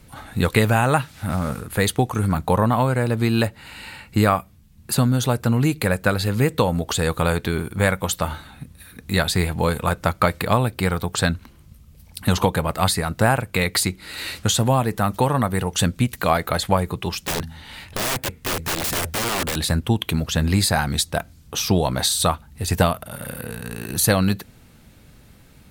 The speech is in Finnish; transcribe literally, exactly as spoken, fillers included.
jo keväällä Facebook-ryhmän koronaoireileville ja se on myös laittanut liikkeelle tällaisen vetoomuksen, joka löytyy verkosta ja siihen voi laittaa kaikki allekirjoituksen, jos kokevat asian tärkeäksi, jossa vaaditaan koronaviruksen pitkäaikaisvaikutusten lääketieteellisen ja taloudellisen tutkimuksen lisäämistä Suomessa. Ja sitä, se on nyt